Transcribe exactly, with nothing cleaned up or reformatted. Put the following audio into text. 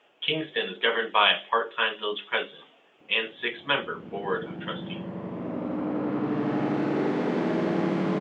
Kingston is governed by a part-time village president and six-member board of trustees.